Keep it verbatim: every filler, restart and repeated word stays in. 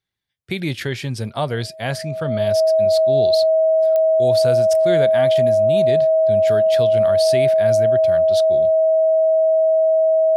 pediatricians and others asking for masks in schools. Wolf says it's clear that action is needed to ensure children are safe as they return to school.